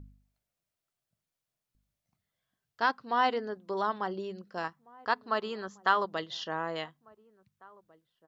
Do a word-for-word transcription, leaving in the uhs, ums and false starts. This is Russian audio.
Как Маринет была малинка, как Марина стала большая.